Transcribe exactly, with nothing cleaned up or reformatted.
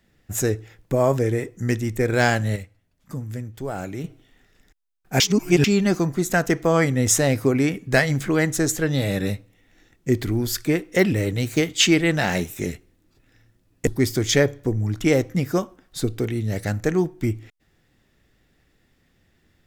povere, mediterranee, conventuali, vicine conquistate poi nei secoli da influenze straniere, etrusche, elleniche, cirenaiche. E questo ceppo multietnico, sottolinea Cantaluppi,